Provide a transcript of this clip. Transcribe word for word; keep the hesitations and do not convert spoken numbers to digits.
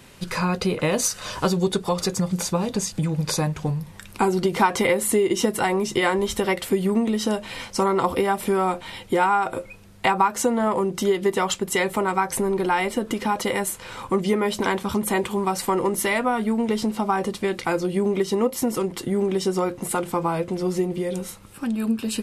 Die K T S, also wozu braucht es jetzt noch ein zweites Jugendzentrum? Also die K T S sehe ich jetzt eigentlich eher nicht direkt für Jugendliche, sondern auch eher für, ja, Erwachsene, und die wird ja auch speziell von Erwachsenen geleitet, die K T S. Und wir möchten einfach ein Zentrum, was von uns selber Jugendlichen verwaltet wird. Also Jugendliche nutzen es und Jugendliche sollten es dann verwalten. So sehen wir das. Von Jugendliche